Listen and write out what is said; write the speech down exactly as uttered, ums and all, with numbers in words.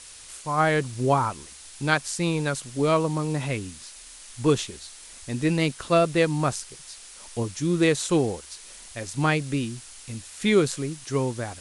fired wildly, not seeing us well among the haze, bushes, and then they clubbed their muskets, or drew their swords, as might be, and furiously drove at us.